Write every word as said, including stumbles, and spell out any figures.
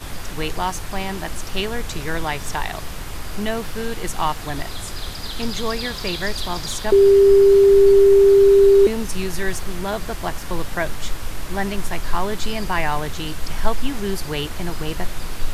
weight loss plan that's tailored to your lifestyle. No food is off limits. Enjoy your favorites while discovering. Noom's users love the flexible approach, blending psychology and biology to help you lose weight in a way that